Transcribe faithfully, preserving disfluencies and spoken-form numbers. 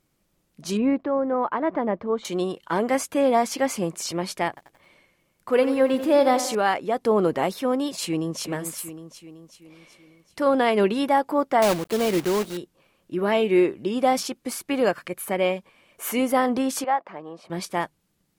自由党の新たな党首にアンガス・テイラー氏が選出しました。これによりテイラー氏は野党の代表に就任します。党内のリーダー交代を求める動議、いわゆるリーダーシップスピルが可決され、スーザン・リー氏が退任しました。